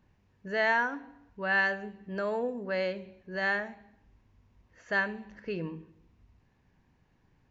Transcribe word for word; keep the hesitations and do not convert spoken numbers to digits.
There was no way to thank him.